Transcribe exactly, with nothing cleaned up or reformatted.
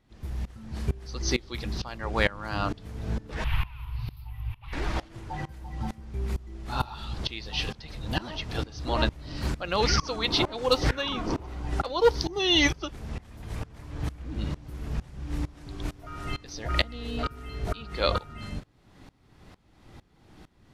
So let's see if we can find our way around. Ah, oh, jeez, I should have taken an allergy pill this morning. My nose is so itchy, I want to sneeze! I want to sneeze! Hmm. Is there any eco?